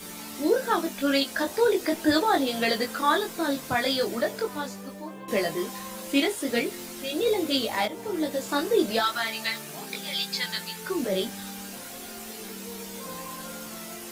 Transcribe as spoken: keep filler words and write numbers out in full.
ஊர்காவற்றுறை கத்தோலிக்க தேவாலயங்களது காலத்தால் பழைய உடக்கு பாஸ்து பொருட்களது சிரசுகள் தென்னிலங்கை அருந்துலக சந்தை வியாபாரிகள் போட்டிகளில் சென்று விற்கும் வரை